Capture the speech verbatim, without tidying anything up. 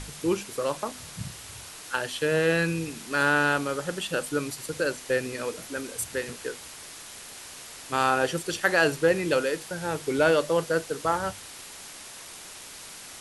شفتوش بصراحة، عشان ما ما بحبش الافلام المسلسلات الاسباني او الافلام الاسباني وكده. ما شفتش حاجة اسباني، لو لقيت فيها كلها يعتبر تلات ارباعها.